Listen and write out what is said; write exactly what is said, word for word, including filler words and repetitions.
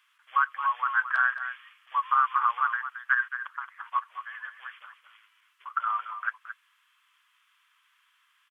watu hawana kazi, wamama hawana nafasi ambapo wanaweza kwenda wakawa